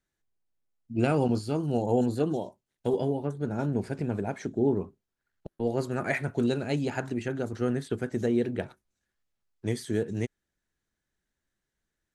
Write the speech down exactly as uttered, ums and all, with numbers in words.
لا هو مش ظلمه، هو مش ظلمه. هو هو غصب عنه، فاتي ما بيلعبش كوره. هو غصب عنه، احنا كلنا اي حد بيشجع برشلونه نفسه فاتي ده يرجع. نفسه ي...